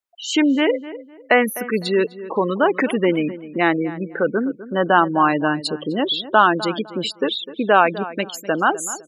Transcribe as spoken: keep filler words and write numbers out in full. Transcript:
Şimdi en sıkıcı konu da kötü deneyim. Yani bir kadın neden muayeneden çekinir? Daha önce gitmiştir, bir daha gitmek istemez